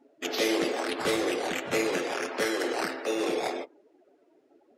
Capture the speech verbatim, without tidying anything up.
Alien, alien, alien, alien, alien.